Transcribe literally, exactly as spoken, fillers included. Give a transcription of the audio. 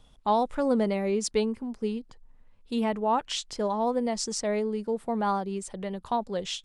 All preliminaries being complete, he had watched till all the necessary legal formalities had been accomplished